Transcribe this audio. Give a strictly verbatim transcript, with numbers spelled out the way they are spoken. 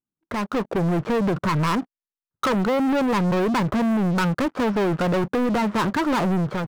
cá cược của người chơi được thỏa mãn. Cổng game luôn làm mới bản thân mình bằng cách trau dồi và đầu tư đa dạng các loại hình trò